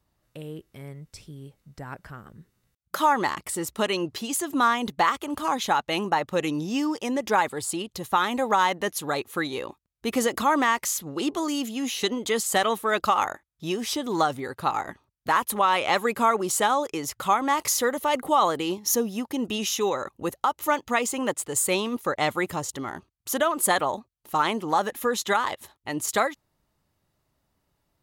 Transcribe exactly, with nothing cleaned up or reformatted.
A N T dot com. CarMax is putting peace of mind back in car shopping by putting you in the driver's seat to find a ride that's right for you. Because at CarMax, we believe you shouldn't just settle for a car. You should love your car. That's why every car we sell is CarMax certified quality, so you can be sure with upfront pricing that's the same for every customer. So don't settle. Find love at first drive and start